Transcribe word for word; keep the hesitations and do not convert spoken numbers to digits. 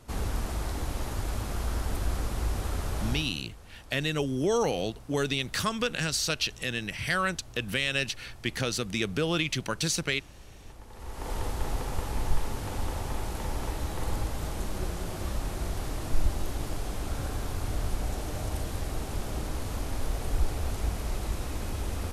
Me. And in a world where the incumbent has such an inherent advantage because of the ability to participate